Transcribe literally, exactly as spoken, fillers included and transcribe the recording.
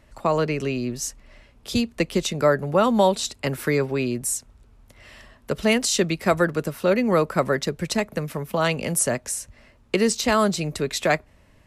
quality leaves. Keep the kitchen garden well mulched and free of weeds. The plants should be covered with a floating row cover to protect them from flying insects. It is challenging to extract